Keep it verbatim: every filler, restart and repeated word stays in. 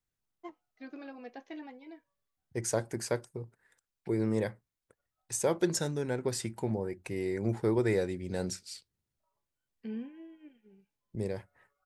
Creo que me lo comentaste en la mañana. Exacto, exacto. Pues mira, estaba pensando en algo así como de que un juego de adivinanzas. Mm, Mira,